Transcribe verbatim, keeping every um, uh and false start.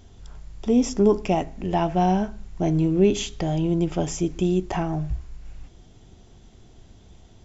please look at Lavar when you reach the University Town